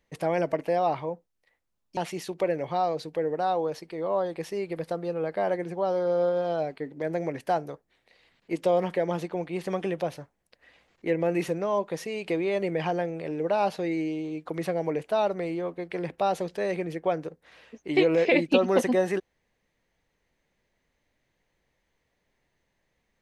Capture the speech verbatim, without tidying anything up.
estaba en la parte de abajo, así súper enojado, súper bravo, así que, oye, que sí, que me están viendo la cara, que no sé cuál, que me andan molestando. Y todos nos quedamos así como que, ¿y este man qué le pasa? Y el man dice, no, que sí, que viene y me jalan el brazo y comienzan a molestarme y yo, ¿qué, qué les pasa a ustedes? Que ni sé cuánto. Y yo le- y todo el mundo se queda así,